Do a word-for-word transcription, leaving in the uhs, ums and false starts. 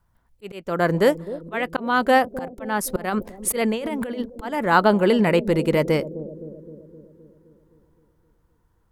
இதைத் தொடர்ந்து வழக்கமாக கற்பனாஸ்வரம் சில நேரங்களில் பல ராகங்களில் நடைபெறுகிறது.